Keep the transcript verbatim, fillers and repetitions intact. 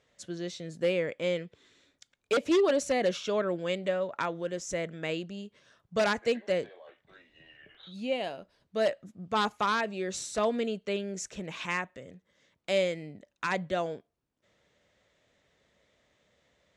positions there. And if he would have said a shorter window, I would have said maybe. But I think that, like three years. yeah, but by five years, so many things can happen. And I don't,